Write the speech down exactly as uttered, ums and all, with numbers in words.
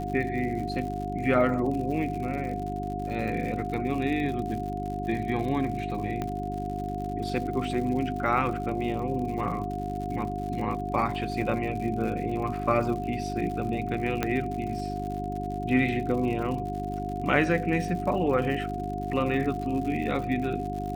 teve, sempre viajou muito, né? É, era caminhoneiro, teve ônibus também. Eu sempre gostei muito de carro, de caminhão. Uma, uma, uma parte assim da minha vida, em uma fase eu quis ser também caminhoneiro, quis dirigir caminhão. Mas é que nem você falou, a gente planeja tudo e a vida